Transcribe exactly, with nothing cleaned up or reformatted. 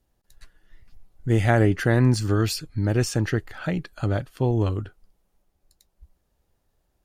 They had a transverse metacentric height of at full load.